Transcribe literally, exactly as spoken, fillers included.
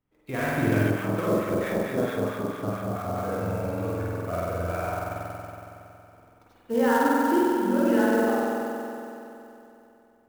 E anche il fatto e anche